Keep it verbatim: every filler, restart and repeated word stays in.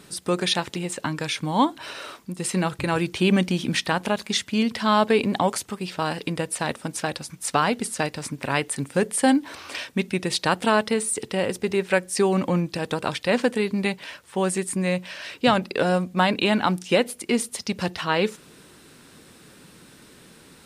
das bürgerschaftliches Engagement. Und das sind auch genau die Themen, die ich im Stadtrat gespielt habe in Augsburg. Ich war in der Zeit von zweitausendzwei bis zweitausenddreizehn vierzehn Mitglied des Stadtrates der S P D-Fraktion und äh, dort auch stellvertretende Vorsitzende. Ja, und äh, mein Ehrenamt jetzt ist die Partei